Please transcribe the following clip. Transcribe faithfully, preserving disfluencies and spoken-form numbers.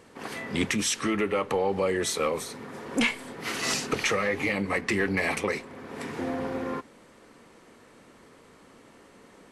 You two screwed it up all by yourselves. But try again, my dear Natalie.